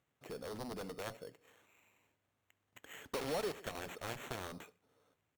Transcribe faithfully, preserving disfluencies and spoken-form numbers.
That was in the demographic. But what if, guys, I found